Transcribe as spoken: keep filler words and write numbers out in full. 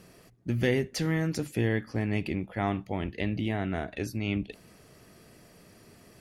The Veterans Affairs Clinic in Crown Point, Indiana is named in his honor.